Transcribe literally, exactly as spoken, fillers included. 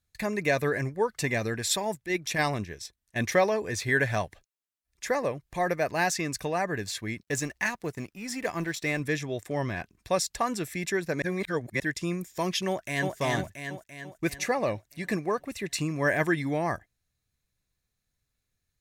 come together and work together to solve big challenges, and Trello is here to help. Trello, part of Atlassian's Collaborative Suite, is an app with an easy-to-understand visual format, plus tons of features that make your team functional and fun. With Trello, you can work with your team wherever you are.